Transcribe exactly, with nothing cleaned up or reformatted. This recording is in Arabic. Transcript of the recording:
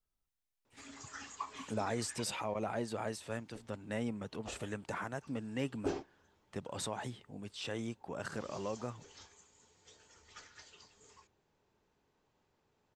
لا عايز تصحى ولا عايز وعايز فاهم تفضل نايم ما تقومش في الامتحانات من نجمة، تبقى صاحي ومتشيك واخر قلاجة.